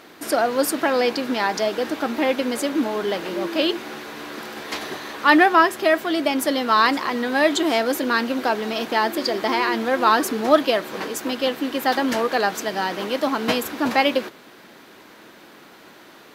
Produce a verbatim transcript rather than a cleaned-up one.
सो वो सुपरलेटिव में आ जाएगा, तो कंपैरेटिव में सिर्फ मोर लगेगा। ओके, अनवर वॉक्स केयरफुली देन सुलेमान, अनवर जो है वो सलमान के मुकाबले में एहतियात से चलता है। अनवर वॉक्स मोर केयरफुली, इसमें केयरफुल के साथ हम मोर का लफ्ज़ लगा देंगे, तो हमें इसका कंपैरेटिव